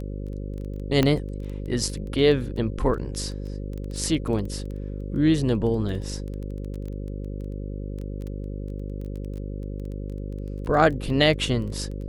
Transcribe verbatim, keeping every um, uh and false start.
in it is to give importance, sequence, reasonableness, broad connections,